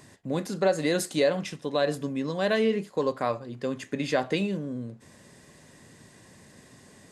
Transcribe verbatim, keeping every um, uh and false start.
Muitos brasileiros que eram titulares do Milan era ele que colocava. Então, tipo, ele já tem um